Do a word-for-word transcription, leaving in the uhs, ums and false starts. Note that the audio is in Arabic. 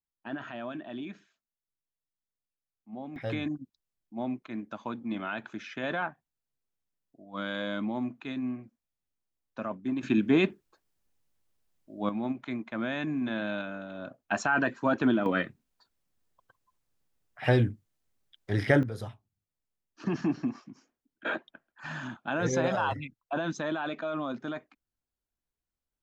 انا حيوان اليف. حلو. ممكن ممكن تاخدني معاك في الشارع، وممكن تربيني في البيت، وممكن كمان آه، اساعدك في وقت من الاوقات. حلو. الكلب صح. انا ايه مسهل رأيك؟ عليك انا مسهل عليك اول ما قلت لك